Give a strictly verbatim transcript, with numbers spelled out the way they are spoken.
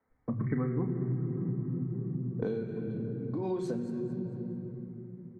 À Pokémon Go? Euh, Go, ça me...